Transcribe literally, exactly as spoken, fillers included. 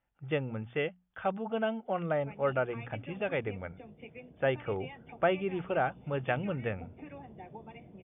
जों मोनसे खाबुगोनां अनलाइन अर्डारिं खान्थि जागायदोंमोन, जायखौ बायगिरिफोरा मोजां मोनदों।